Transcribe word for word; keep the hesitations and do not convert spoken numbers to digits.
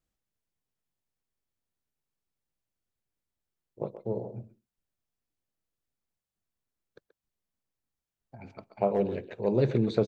و- هقول لك والله في المسلسل